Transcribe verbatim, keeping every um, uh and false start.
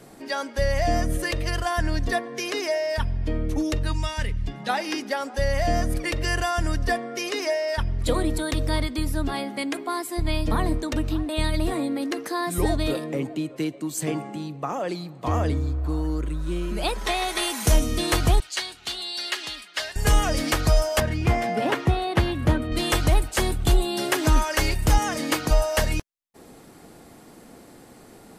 ਜਾਂਦੇ ਸਿਖਰਾਂ ਨੂੰ ਜੱਟੀਏ ਫੂਕ ਮਾਰੇ ਡਾਈ ਜਾਂਦੇ ਸਿਖਰਾਂ ਨੂੰ ਜੱਟੀਏ ਚੋਰੀ ਚੋਰੀ ਕਰਦੀ ਜ਼ਮਾਇਲ ਤੈਨੂੰ ਪਾਸ ਵੇ ਵਾਲ ਤੂੰ ਬਠਿੰਡੇ ਵਾਲੇ ਆਏ ਮੈਨੂੰ ਖਾਸ ਵੇ ਐਂਟੀ ਤੇ ਤੂੰ ਸੈਂਟੀ ਬਾਲੀ ਬਾਲੀ ਕੋਰੀਏ ਵੇ ਤੇਰੀ ਗੱਡੀ ਵਿੱਚ ਕੀ ਨਾਲੀ ਕੋਰੀਏ ਵੇ ਤੇਰੀ ਡੱਬੀ ਵਿੱਚ ਕੀ ਨਾਲੀ ਕਾਲੀ ਕੋਰੀ